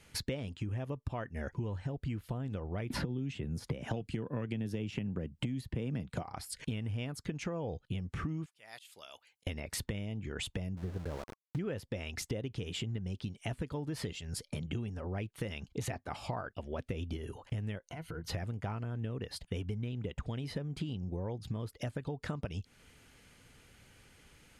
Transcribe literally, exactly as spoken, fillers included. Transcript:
Spank, you have a partner who will help you find the right solutions to help your organization reduce payment costs, enhance control, improve cash flow, and expand your spend visibility. U S. Bank's dedication to making ethical decisions and doing the right thing is at the heart of what they do, and their efforts haven't gone unnoticed. They've been named a twenty seventeen World's Most Ethical Company